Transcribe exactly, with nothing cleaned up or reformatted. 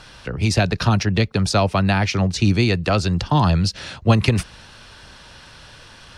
He's had to contradict himself on national T V a dozen times when confronted